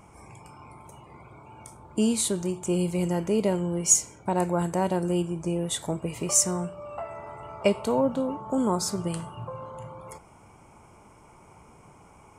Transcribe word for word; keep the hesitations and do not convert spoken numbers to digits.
Isto de ter verdadeira luz para guardar a lei de Deus com perfeição é todo o nosso bem.